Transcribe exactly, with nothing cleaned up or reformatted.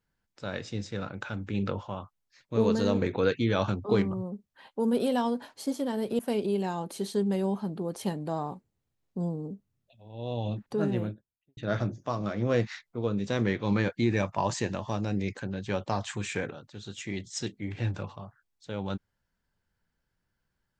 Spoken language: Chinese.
在新西兰看病的话，因为我知道我们美国的医疗很贵嘛。嗯，我们医疗新西兰的医费医疗其实没有很多钱的。嗯，哦，那你们对。听起来很棒啊！因为如果你在美国没有医疗保险的话，那你可能就要大出血了，就是去一次医院的话。所以我们